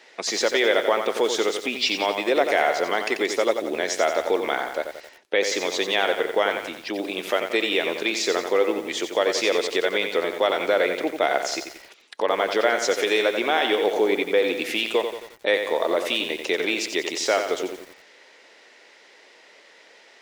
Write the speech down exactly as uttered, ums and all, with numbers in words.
Non si sapeva da quanto fossero spicci i modi della casa, ma anche questa lacuna è stata colmata. Pessimo segnale per quanti giù in fanteria nutrissero ancora dubbi su quale sia lo schieramento nel quale andare a intrupparsi, con la maggioranza fedele a Di Maio o coi ribelli di Fico. Ecco, alla fine, che rischia chi salta su...